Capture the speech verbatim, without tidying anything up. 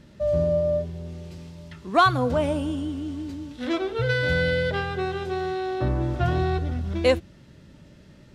Run away. If